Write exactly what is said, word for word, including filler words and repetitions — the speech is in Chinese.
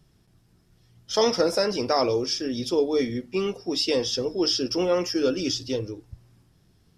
商船三井大楼是一座位于兵库县神户市中央区的历史建筑。